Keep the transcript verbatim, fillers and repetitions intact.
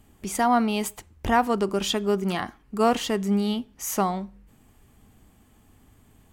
Pisałam jest prawo do gorszego dnia. Gorsze dni są.